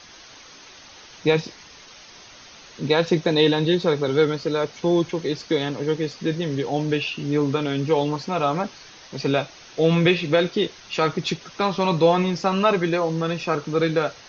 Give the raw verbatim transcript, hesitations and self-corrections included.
Ger gerçekten eğlenceli şarkılar ve mesela çoğu çok eski, yani çok eski dediğim bir on beş yıldan önce olmasına rağmen mesela on beş belki şarkı çıktıktan sonra doğan insanlar bile onların şarkılarıyla